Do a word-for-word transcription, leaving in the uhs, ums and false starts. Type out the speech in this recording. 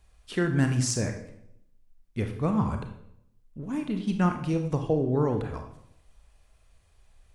cured many sick. If God, why did he not give the whole world health?